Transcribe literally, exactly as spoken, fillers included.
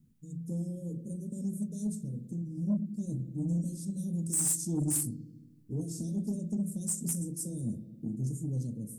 Então, para mim é uma novidade, cara, porque eu nunca, eu não imaginava que existia isso. Eu achava que era tão fácil, por exemplo, sei lá, eu já fui viajar para